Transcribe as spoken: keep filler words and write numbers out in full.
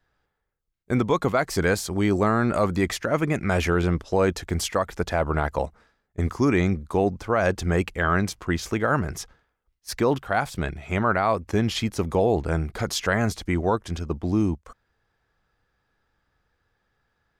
In the book of Exodus, we learn of the extravagant measures employed to construct the tabernacle, including gold thread to make Aaron's priestly garments. Skilled craftsmen hammered out thin sheets of gold and cut strands to be worked into the blue.